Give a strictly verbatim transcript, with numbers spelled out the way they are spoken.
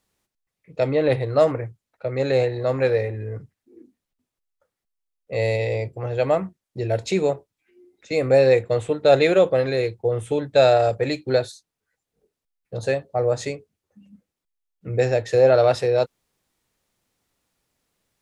Cámbiales el nombre. Cámbiale el nombre del... Eh, ¿cómo se llama? Del archivo. Sí, en vez de consulta libro, ponerle consulta películas. No sé, algo así. En vez de acceder a la base de datos.